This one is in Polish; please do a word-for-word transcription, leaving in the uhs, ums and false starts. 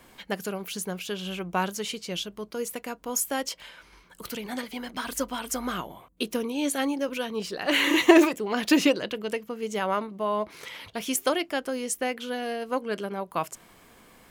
na którą przyznam szczerze, że bardzo się cieszę, bo to jest taka postać, o której nadal wiemy bardzo, bardzo mało. I to nie jest ani dobrze, ani źle. Wytłumaczę się, dlaczego tak powiedziałam, bo dla historyka to jest tak, że w ogóle dla naukowca